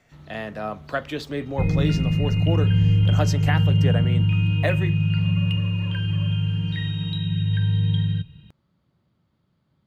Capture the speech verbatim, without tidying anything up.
And um, Prep just made more plays in the fourth quarter than Hudson Catholic did. I mean, every